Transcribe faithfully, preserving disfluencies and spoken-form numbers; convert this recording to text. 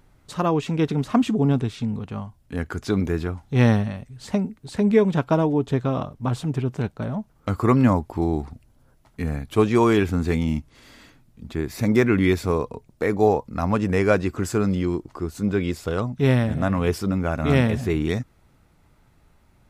살아오신 게 지금 삼십오 년 되신 거죠. 예, 그쯤 되죠. 예, 생 생계형 작가라고 제가 말씀드려도 될까요? 아, 그럼요. 그 예, 조지 오웰 선생이 이제 생계를 위해서 빼고 나머지 네 가지 글 쓰는 이유 그 쓴 적이 있어요. 예. 나는 왜 쓰는가라는 예. 에세이에.